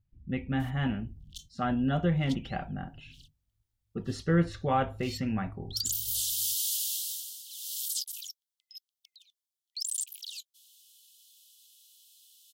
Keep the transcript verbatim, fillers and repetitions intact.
McMahon signed another handicap match, with the Spirit Squad facing Michaels.